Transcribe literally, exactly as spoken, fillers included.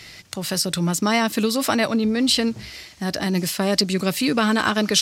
Professor Thomas Mayer, Philosoph an der Uni München. Er hat eine gefeierte Biografie über Hannah Arendt geschrieben.